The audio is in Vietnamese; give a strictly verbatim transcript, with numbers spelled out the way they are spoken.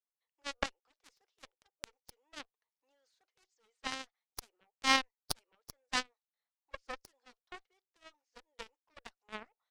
Người bệnh có thể xuất hiện các biến chứng nặng như xuất huyết dưới da, chảy máu can, chảy máu chân răng. Một số trường hợp thoát huyết tương dẫn đến cô đặc máu